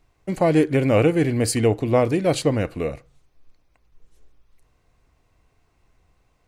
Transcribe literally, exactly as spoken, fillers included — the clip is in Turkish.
Tüm faaliyetlerine ara verilmesiyle okullarda ilaçlama yapılıyor.